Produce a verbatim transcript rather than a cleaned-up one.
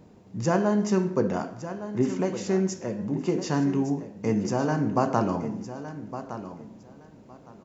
Jalan Chempedak, Reflections at Bukit Chandu and Jalan Batalong.